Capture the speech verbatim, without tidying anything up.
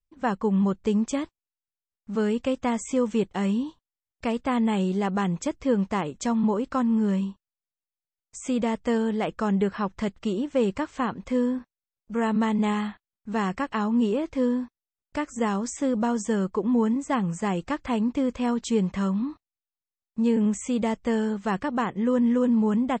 và cùng một tính chất. Với cái ta siêu việt ấy, cái ta này là bản chất thường tại trong mỗi con người. Siddhartha lại còn được học thật kỹ về các phạm thư, Brahmana, và các áo nghĩa thư. Các giáo sư bao giờ cũng muốn giảng giải các thánh thư theo truyền thống. Nhưng Siddhartha và các bạn luôn luôn muốn đặt